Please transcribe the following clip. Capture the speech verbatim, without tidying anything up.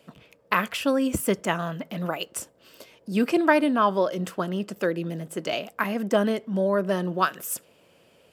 Actually sit down and write. You can write a novel in twenty to thirty minutes a day. I have done it more than once.